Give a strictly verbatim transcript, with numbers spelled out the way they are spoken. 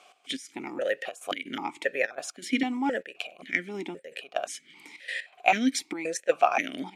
which is going to really piss Layton off, to be honest, because he doesn't want to be king. I really don't think he does. Alex brings the vial